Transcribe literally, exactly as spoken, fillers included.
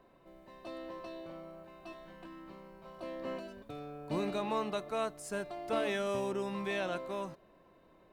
Kuinka monta katsetta joudun vielä kohtaan?